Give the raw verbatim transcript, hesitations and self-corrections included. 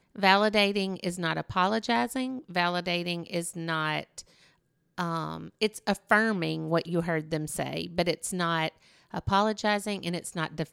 Validating is not apologizing. Validating is not, um, it's affirming what you heard them say, but it's not apologizing and it's not